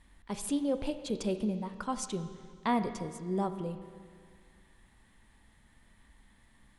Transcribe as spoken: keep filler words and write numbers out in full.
I've seen your picture taken in that costume, and it is lovely.